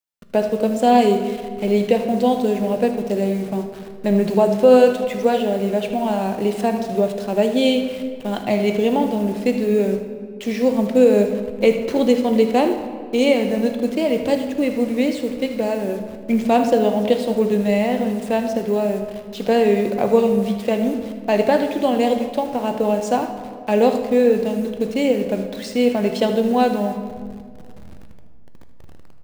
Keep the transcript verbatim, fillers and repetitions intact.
pas trop comme ça, et elle est hyper contente. Je me rappelle quand elle a eu, enfin, même le droit de vote, où tu vois, genre, elle est vachement à les femmes qui doivent travailler. Enfin, elle est vraiment dans le fait de euh, toujours un peu euh, être pour défendre les femmes. Et euh, d'un autre côté, elle n'est pas du tout évoluée sur le fait que bah, euh, une femme, ça doit remplir son rôle de mère, une femme, ça doit, euh, je sais pas, euh, avoir une vie de famille. Elle n'est pas du tout dans l'air du temps par rapport à ça, alors que d'un autre côté, elle n'est pas poussée, enfin, elle est fière de moi dans